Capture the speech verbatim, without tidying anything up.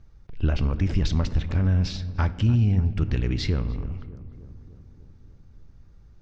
Las noticias más cercanas aquí en tu televisión.